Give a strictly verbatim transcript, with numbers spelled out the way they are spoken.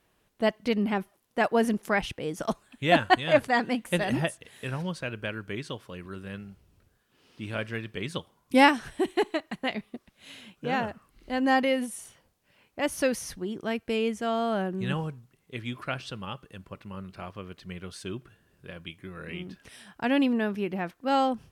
that didn't have that wasn't fresh basil. Yeah, yeah. If that makes and sense. It, had, it almost had a better basil flavor than dehydrated basil. Yeah. yeah. yeah. And that is that's so sweet like basil. And you know, if you crushed them up and put them on the top of a tomato soup, that'd be great. Mm. I don't even know if you'd have well,